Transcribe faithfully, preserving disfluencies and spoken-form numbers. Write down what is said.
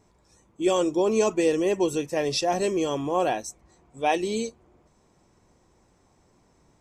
یانگون یا برمه بزرگترین شهر میانمار است ولی